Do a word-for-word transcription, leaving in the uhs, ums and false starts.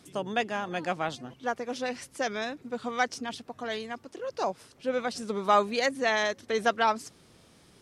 To mega, mega ważne. Dlatego, że chcemy wychowywać nasze pokolenie na patriotów, żeby właśnie zdobywały wiedzę. Tutaj zabrałam